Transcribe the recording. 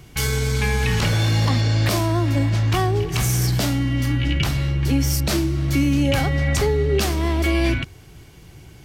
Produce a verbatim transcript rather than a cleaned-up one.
Used to be up to